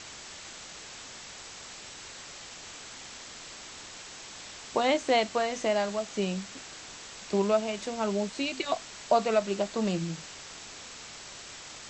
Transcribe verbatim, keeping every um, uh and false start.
Puede ser, puede ser algo así. ¿Tú lo has hecho en algún sitio o te lo aplicas tú mismo?